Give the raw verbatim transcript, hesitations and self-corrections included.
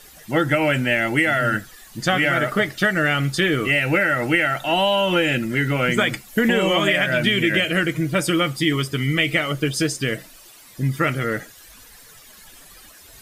We're going there. We are. You're talking about are, a quick turnaround too. Yeah, we're we are all in. We're going. It's like, who knew all you had to do here. to get her to confess her love to you was to make out with her sister in front of her.